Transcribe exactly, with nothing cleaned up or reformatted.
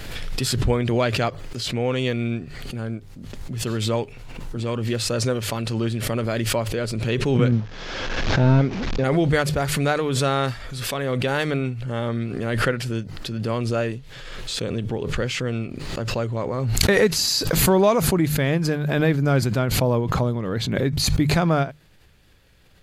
disappointing to wake up this morning and, you know, with the result result of yesterday. It's never fun to lose in front of eighty-five thousand people, but um, you know, we'll bounce back from that. It was uh, it was a funny old game, and um, you know, credit to the to the Dons. They certainly brought the pressure and they played quite well. It's for a lot of footy fans, and, and even those that don't follow Collingwood or Essendon, it's become a